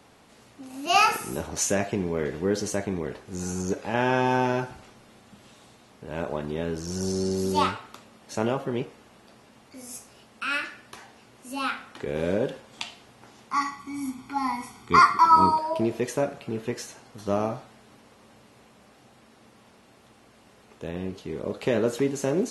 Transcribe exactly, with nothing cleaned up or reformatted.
This. No, second word. Where's the second word? Z, ah. That one, yeah. Z. Yeah. Sound out for me. Z, ah, zap. Good. Uh, bus. Good. Uh-oh. Can you fix that? Can you fix the? Thank you. Okay, let's read the sentence.